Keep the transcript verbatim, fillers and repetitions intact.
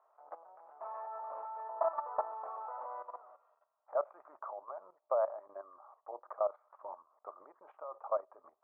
Herzlich willkommen bei einem Podcast von Dolomitenstadt, heute mit